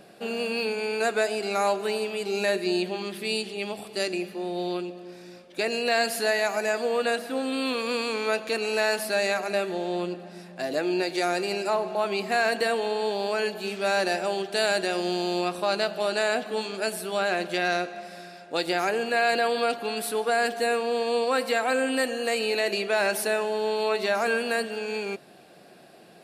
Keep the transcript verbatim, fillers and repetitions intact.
النبأ العظيم الذي هم فيه مختلفون كلا سيعلمون ثم كلا سيعلمون ألم نجعل الأرض مهادا والجبال أوتادا وخلقناكم أزواجا وجعلنا نومكم سباتا وجعلنا الليل لباسا وجعلنا